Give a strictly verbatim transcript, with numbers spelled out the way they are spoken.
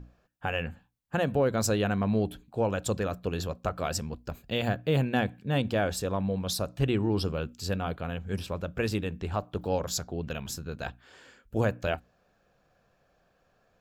hänen, hänen poikansa ja nämä muut kuolleet sotilaat tulisivat takaisin, mutta eihän, eihän näin, näin käy. Siellä on muun muassa Teddy Roosevelt, sen aikainen Yhdysvaltain presidentti, hattu kourassa kuuntelemassa tätä puhetta. Ja